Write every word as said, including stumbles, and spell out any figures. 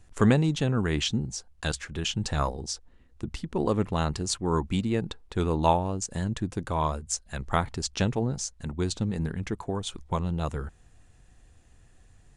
For many generations, as tradition tells, the people of Atlantis were obedient to the laws and to the gods, and practiced gentleness and wisdom in their intercourse with one another.